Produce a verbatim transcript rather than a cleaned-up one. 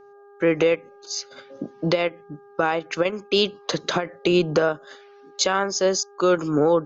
predicts that by twenty thirty the chances could more